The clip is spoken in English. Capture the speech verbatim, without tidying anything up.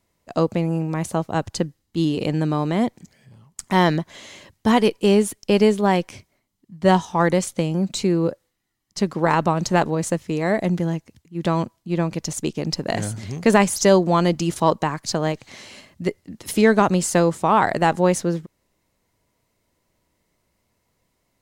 opening myself up to be in the moment. Yeah. Um, but it is, it is like the hardest thing to, to grab onto that voice of fear and be like, you don't, you don't get to speak into this. Yeah. Mm-hmm. Cause I still want to default back to like the fear got me so far. That voice was